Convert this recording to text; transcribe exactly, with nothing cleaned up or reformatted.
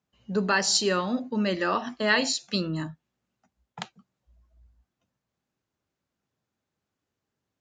Do bastião, o melhor é a espinha.